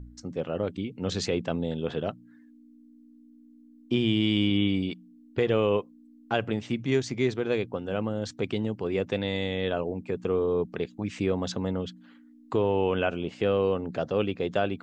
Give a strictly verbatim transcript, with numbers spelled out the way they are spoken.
bastante raro aquí. No sé si ahí también lo será. Y... Pero al principio sí que es verdad que cuando era más pequeño podía tener algún que otro prejuicio más o menos con la religión católica y tal, y